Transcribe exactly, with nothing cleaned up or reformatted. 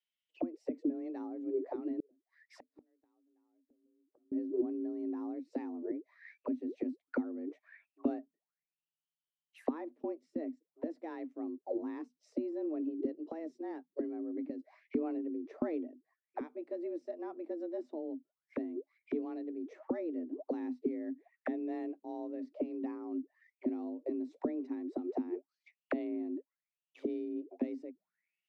point six million dollars when you count in six hundred thousand dollars to lose from his one million dollars salary, which is just garbage. But five point six, this guy from last season when he didn't play a snap, remember, because he wanted to be traded. Not because he was sitting out because of this whole thing. He wanted to be traded last year, and then all this came down, you know, in the springtime sometime. And he basically